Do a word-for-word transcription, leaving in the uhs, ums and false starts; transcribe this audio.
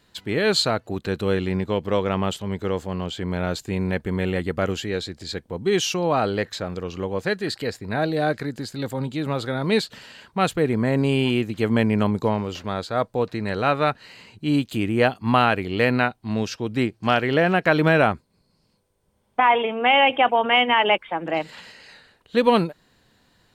ες μπι ες. Ακούτε το ελληνικό πρόγραμμα στο μικρόφωνο σήμερα στην επιμέλεια και παρουσίαση της εκπομπής ο Αλέξανδρος Λογοθέτης, και στην άλλη άκρη της τηλεφωνικής μας γραμμής μας περιμένει η ειδικευμένη νομικός μας από την Ελλάδα, η κυρία Μαριλένα Μουσχουντή. Μαριλένα, καλημέρα. Καλημέρα και από μένα, Αλέξανδρε. Λοιπόν,